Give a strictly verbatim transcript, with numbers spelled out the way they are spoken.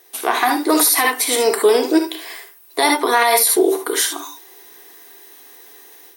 verhandlungstaktischen Gründen der Preis hochgeschraubt.